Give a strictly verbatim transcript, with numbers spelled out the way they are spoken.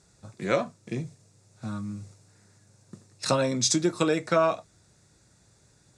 Ja, ich. Ähm, ich habe einen Studienkollegen,